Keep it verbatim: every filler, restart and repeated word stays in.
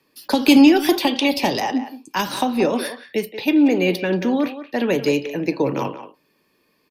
Coginiwch y tagliatelle a chofiwch bydd pum munud mewn dŵr berwedig yn ddigonol.